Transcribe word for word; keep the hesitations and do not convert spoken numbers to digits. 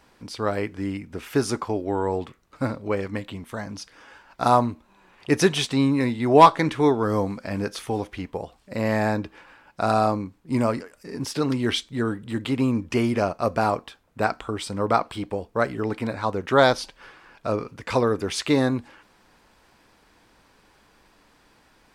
That's right. The the physical world way of making friends. Um, it's interesting. You know, you walk into a room and it's full of people, and um, you know, instantly you're you're you're getting data about that person or about people, right? You're looking at how they're dressed, uh, the color of their skin.